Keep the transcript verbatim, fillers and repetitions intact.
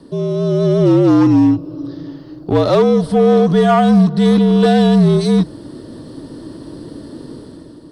وأوفوا بعهد الله إذ